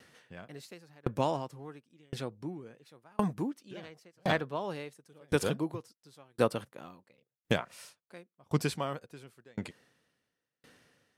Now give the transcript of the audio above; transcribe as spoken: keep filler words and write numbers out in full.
Ja. En dus steeds als hij de bal had, hoorde ik iedereen zo boeien. Ik zo, waarom boet iedereen ja. steeds als ja. hij de bal heeft? En toen had ik dat gegoogeld, toen zag ik dat, dacht ik, oh, oké. Okay. Ja, okay. Goed, het is maar het is een verdenking.